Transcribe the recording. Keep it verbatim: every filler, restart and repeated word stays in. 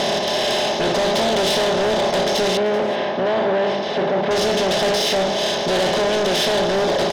Le canton de Cherbourg, Activille, Nord-Ouest, se composait d'une fraction de la commune de Cherbourg.